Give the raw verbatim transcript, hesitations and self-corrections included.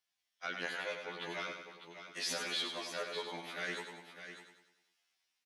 Al viajar a Portugal, estableció contacto con Fray